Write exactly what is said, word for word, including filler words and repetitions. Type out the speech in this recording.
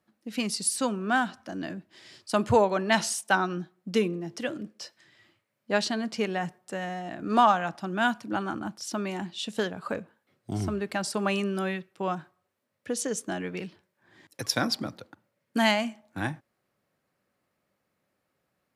Det finns ju Zoom-möten nu som pågår nästan dygnet runt. Jag känner till ett eh, maratonmöte bland annat som är tjugofyra sju. Mm. Som du kan zooma in och ut på precis när du vill. Ett svenskt möte? Nej. Nej.